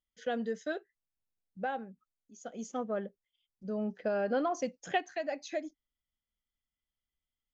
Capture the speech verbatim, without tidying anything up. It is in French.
flammes de feu, bam, il s'envole. Donc, euh, non, non, c'est très, très d'actualité.